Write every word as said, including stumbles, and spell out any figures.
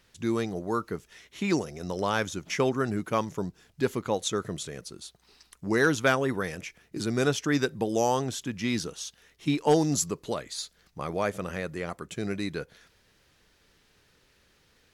doing a work of healing in the lives of children who come from difficult circumstances. Wears Valley Ranch is a ministry that belongs to Jesus. He owns the place. My wife and I had the opportunity to